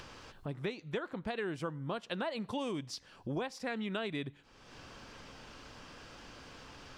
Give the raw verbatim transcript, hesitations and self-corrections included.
Like, they their competitors are much, and that includes West Ham United,